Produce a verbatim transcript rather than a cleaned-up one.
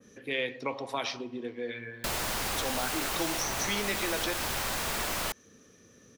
perché è troppo facile dire che insomma il confine che la gente